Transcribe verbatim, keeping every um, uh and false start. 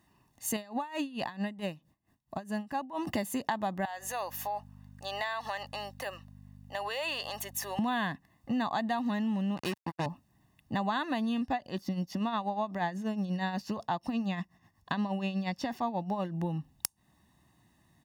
Sɛ wayi ano dɛ, ɔdze nkabom kɛse aba Brazilfo nyinaa hɔn ntam, na weyi ntetewmu a na ɔda hɔn mu no efi hɔ, na wama nyimpa etuntum a wɔwɔ Brazil nyinaa so akwanya ama woenya kyɛfa wɔ bɔɔlo bom.